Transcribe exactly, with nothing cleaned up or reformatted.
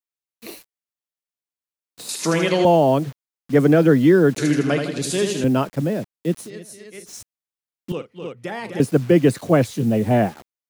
string it along, give another year or two to make a decision and not commit. It's, it's, it's look, look, Dak is the biggest question they have.